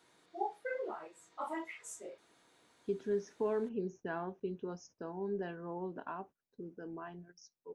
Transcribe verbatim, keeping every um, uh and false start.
Porphyry lights are fantastic. He transformed himself into a stone that rolled up to the miner's foot.